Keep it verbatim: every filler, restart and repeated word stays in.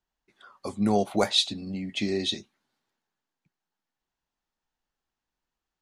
of northwestern New Jersey.